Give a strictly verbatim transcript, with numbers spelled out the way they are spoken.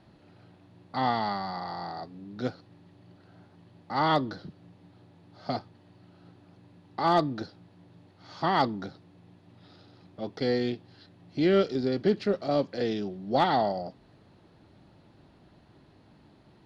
Ag. Ag. Ha. Ag. Hog. Okay. Here is a picture of a wow.